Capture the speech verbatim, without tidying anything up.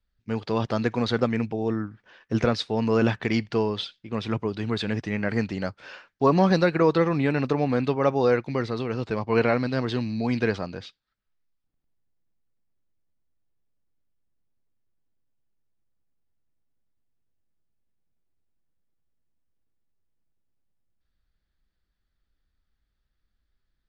Me gustó bastante conocer también un poco el, el trasfondo de las criptos y conocer los productos de inversiones que tienen en Argentina. Podemos agendar, creo, otra reunión en otro momento para poder conversar sobre estos temas, porque realmente me parecieron muy interesantes.